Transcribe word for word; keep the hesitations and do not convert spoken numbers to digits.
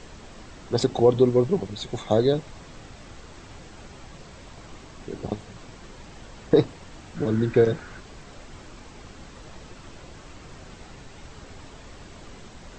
الناس الكبار دول برضو لما بيمسكوا في حاجة بيبقى- امال مين كده؟